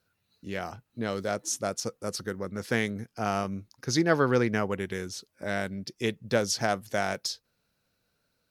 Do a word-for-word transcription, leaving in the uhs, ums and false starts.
Yeah, no, that's that's a, that's a good one. The Thing, um, because you never really know what it is, and it does have that